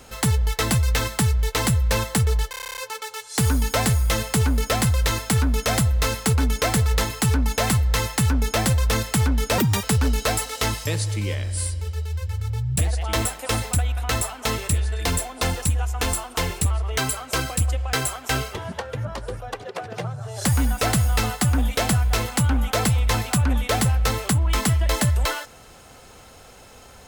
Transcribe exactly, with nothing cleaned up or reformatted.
S T S